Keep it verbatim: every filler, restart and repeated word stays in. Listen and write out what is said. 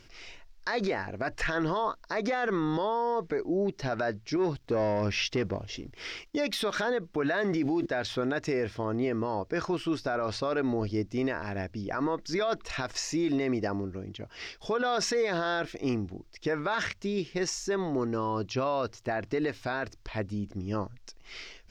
اگر و تنها اگر ما به او توجه داشته باشیم. یک سخن بلندی بود در سنت عرفانی ما، به خصوص در آثار محی الدین عربی، اما زیاد تفصیل نمیدم اون رو اینجا. خلاصه حرف این بود که وقتی حس مناجات در دل فرد پدید میاد،